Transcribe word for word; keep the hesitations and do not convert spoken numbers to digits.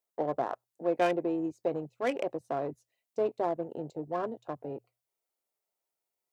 all about. We're going to be spending three episodes deep diving into one topic.